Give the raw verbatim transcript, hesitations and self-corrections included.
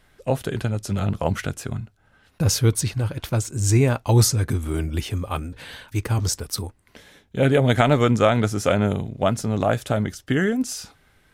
auf der Internationalen Raumstation. Das hört sich nach etwas sehr Außergewöhnlichem an. Wie kam es dazu? Ja, die Amerikaner würden sagen, das ist eine Once-in-a-Lifetime-Experience.